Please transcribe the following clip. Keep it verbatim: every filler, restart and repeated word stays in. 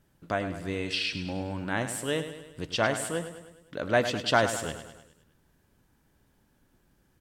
אלפיים ושמונה עשרה ו-תשע עשרה, לייב של תשע עשרה.